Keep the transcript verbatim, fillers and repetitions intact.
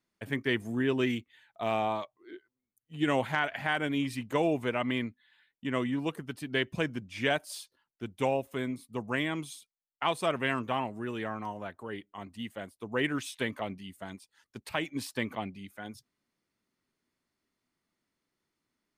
I think they've really, uh, you know, had had an easy go of it. I mean, you know, you look at the t- they played the Jets, the Dolphins, the Rams. Outside of Aaron Donald, really aren't all that great on defense. The Raiders stink on defense. The Titans stink on defense.